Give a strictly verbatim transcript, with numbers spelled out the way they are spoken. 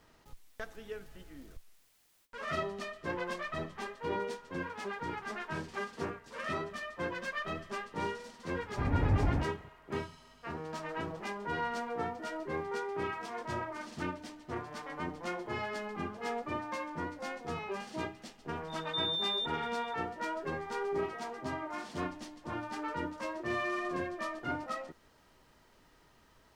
Quatrième figure.